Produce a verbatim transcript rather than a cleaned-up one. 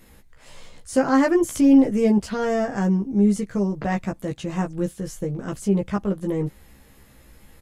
So I haven't seen the entire um, musical backup that you have with this thing. I've seen a couple of the names.